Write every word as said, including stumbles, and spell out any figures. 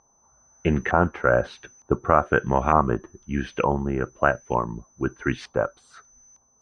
In contrast, the Prophet Muhammad used only a platform with three steps.